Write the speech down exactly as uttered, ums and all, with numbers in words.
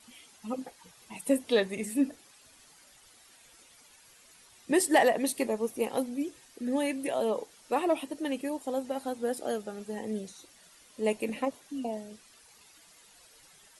أهو، احساس لذيذ. مش لا لا مش كده، بص يعني قصدي ان هو يدي اراء بصراحه. لو حطيت مانيكير وخلاص بقى، خلاص بلاش قرف بقى، ما تزهقنيش. لكن حاسه